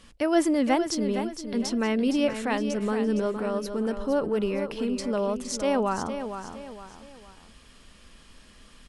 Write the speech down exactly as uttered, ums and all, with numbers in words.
It was an event was to an me event and to my immediate to my friends immediate among friends the Mill Girls when the poet Whittier came to Lowell to stay a while.